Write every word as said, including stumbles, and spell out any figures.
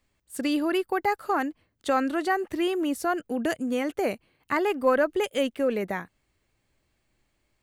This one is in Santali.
ᱥᱨᱤᱦᱚᱨᱤᱠᱳᱴᱟ ᱠᱷᱚᱱ ᱪᱚᱱᱫᱨᱚᱡᱟᱱ ᱛᱷᱨᱤ ᱢᱤᱥᱚᱱ ᱩᱰᱟᱹᱜ ᱧᱮᱞᱛᱮ ᱟᱞᱮ ᱜᱚᱨᱚᱵ ᱞᱮ ᱟᱹᱭᱠᱟᱹᱣ ᱞᱮᱫᱟ ᱾